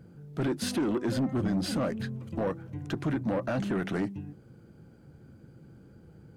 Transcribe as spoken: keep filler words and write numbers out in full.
but it still isn't within sight, or, to put it more accurately,